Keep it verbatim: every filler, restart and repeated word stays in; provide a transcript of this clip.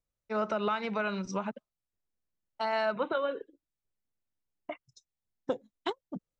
ايوه طلعني بره المصباح ده. آه بص اول